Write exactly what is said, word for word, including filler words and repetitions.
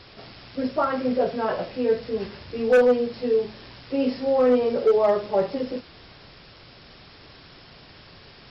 respondent does not appear to be willing to be sworn in or participate